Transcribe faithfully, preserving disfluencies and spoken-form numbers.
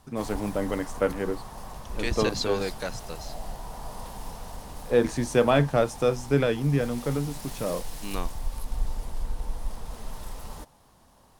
no se juntan con extranjeros. ¿Qué Entonces, es eso de castas? El sistema de castas de la India, ¿nunca lo has escuchado? No.